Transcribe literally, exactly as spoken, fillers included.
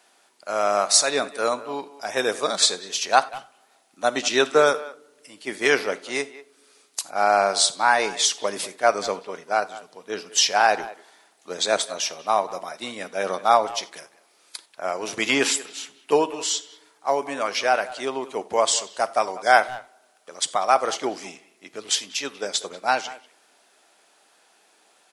uh, salientando a relevância deste ato, na medida em que vejo aqui as mais qualificadas autoridades do Poder Judiciário, do Exército Nacional, da Marinha, da Aeronáutica, uh, os ministros, todos a homenagear aquilo que eu posso catalogar pelas palavras que ouvi e pelo sentido desta homenagem